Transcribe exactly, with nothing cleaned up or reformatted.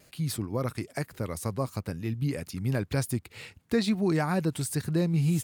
كيس الورق أكثر صداقة للبيئة من البلاستيك تجب إعادة استخدامه